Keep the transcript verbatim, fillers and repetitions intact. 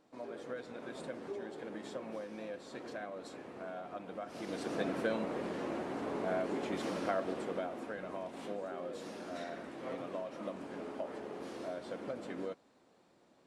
Well, this resin at this temperature is going to be somewhere near six hours uh, under vacuum as a thin film, uh, which is comparable to about three and a half, four hours uh, in a large lump in a pot. Uh, so plenty of work.